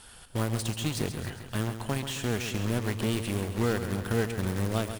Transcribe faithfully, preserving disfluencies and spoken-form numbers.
Why, Mister Cheeseacre, I am quite sure she never gave you a word of encouragement in her life.